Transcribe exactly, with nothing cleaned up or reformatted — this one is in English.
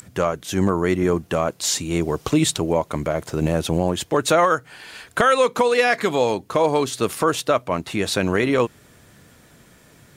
dot zoomer radio dot c a. We're pleased to welcome back to the Naz and Wally Sports Hour Carlo Colaiacovo, co-host of First Up on T S N Radio.